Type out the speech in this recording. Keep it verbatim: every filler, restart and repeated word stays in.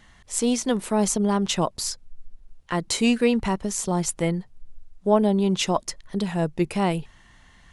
Season and fry some lamb chops. Add two green peppers sliced thin, one onion chopped and a herb bouquet.